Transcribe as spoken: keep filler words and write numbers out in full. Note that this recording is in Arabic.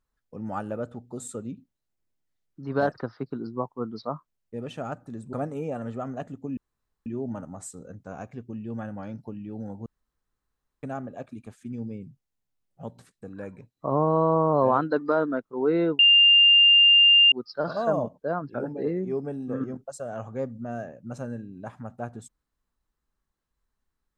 والمعلبات والقصه دي. دي بقى تكفيك الاسبوع كله صح؟ يا باشا قعدت الاسبوع كمان ايه، انا مش بعمل اكل كل يوم، انا مص... انت اكل كل يوم يعني مواعين كل يوم ومجهود. ممكن اعمل اكل يكفيني يومين، احط في التلاجة. اه فاهم؟ وعندك بقى الميكروويف وتسخن اه وبتاع مش عارف يوم ايه. يوم ال... يوم امم مثلا اروح جايب ما... مثلا اللحمه بتاعتي